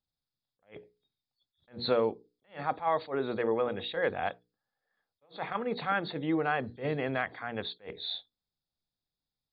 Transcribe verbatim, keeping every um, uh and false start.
right? And so, man, how powerful it is that they were willing to share that. Also, how many times have you and I been in that kind of space?